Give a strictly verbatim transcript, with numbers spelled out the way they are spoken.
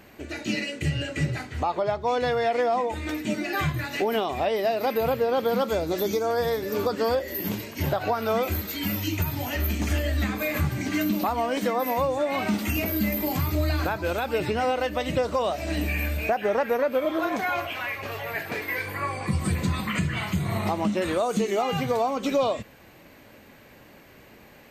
Bajo la cola y voy arriba, vamos. Uno, ahí, dale, rápido, rápido, rápido, rápido. No te quiero ver en contra, ¿eh? Estás jugando, ¿eh? Vamos, Vito, vamos, vamos, vamos. Rápido, rápido, si no agarra el palito de escoba. Rápido, rápido, rápido, rápido. Vamos, Cheli, vamos, Cheli, vamos, chicos, vamos, chicos.